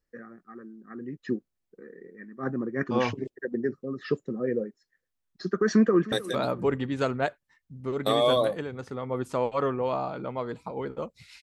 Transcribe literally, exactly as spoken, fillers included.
على على اليوتيوب، يعني بعد ما رجعت من اه الشغل كده بالليل خالص شفت الهايلايتس. بس انت كويس ان انت قلت لي ف- برج بيزا الماء برج بيزا المائل، اه الناس اللي هم بيتصوروا اللي هو اللي هم بيلحقوا ده.